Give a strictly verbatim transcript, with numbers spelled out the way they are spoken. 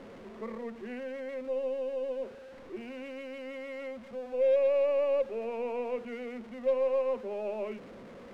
кручину и свободе святой.